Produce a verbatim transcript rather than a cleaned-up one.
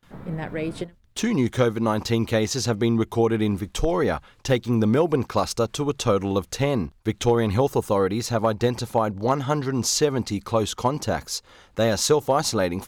in that region. Two new COVID nineteen cases have been recorded in Victoria, taking the Melbourne cluster to a total of ten. Victorian health authorities have identified one hundred seventy close contacts. They are self-isolating